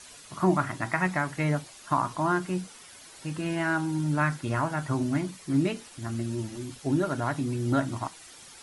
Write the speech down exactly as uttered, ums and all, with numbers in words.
không phải là các hát karaoke đâu, họ có cái cái cái um, loa kéo, loa thùng ấy, mình mix là mình uống nước ở đó thì mình mượn của họ.